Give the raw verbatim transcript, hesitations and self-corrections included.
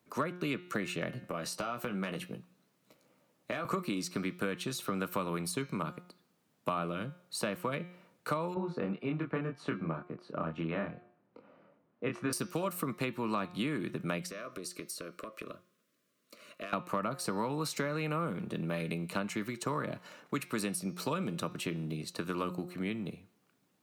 Greatly appreciated by staff and management. Our cookies can be purchased from the following supermarkets: Bilo, Safeway, Coles and Independent Supermarkets, I G A. It's the support from people like you that makes our biscuits so popular. Our products are all Australian owned and made in country Victoria, which presents employment opportunities to the local community.